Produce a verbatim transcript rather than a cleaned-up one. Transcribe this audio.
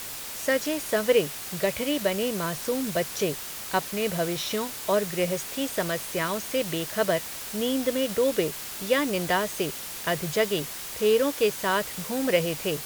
सजे संवरे, गठरी बने मासूम बच्चे, अपने भविष्यों और गृहस्थी समस्याओं से बेखबर, नींद में डूबे, या निंदा से, अधजगे, फेरों के साथ घूम रहे थे